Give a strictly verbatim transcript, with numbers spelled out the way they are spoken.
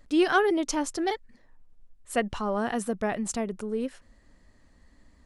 "Do you own a New Testament?" said Paula as the Breton started to leave.